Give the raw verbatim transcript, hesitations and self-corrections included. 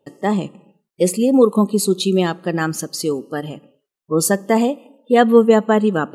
सकता है, इसलिए मूर्खों की सूची में आपका नाम सबसे ऊपर है। हो सकता है कि अब वो व्यापारी वापस